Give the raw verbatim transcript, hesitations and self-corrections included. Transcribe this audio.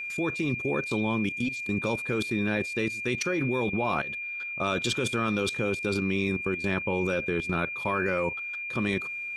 fourteen ports along the east and Gulf Coast of the United States. They trade worldwide. Uh, just because they're on those coasts doesn't mean, for example, that there's not cargo coming across